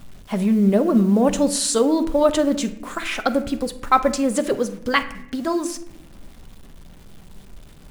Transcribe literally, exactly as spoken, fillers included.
Have you no immortal soul, Porter, that you crush other people's property as if it was black beetles?